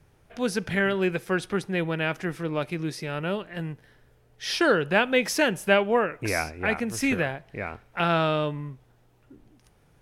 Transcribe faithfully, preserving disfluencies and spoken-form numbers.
was apparently the first person they went after for Lucky Luciano, and sure, that makes sense. That works. Yeah, yeah I can see sure. that. Yeah. Um,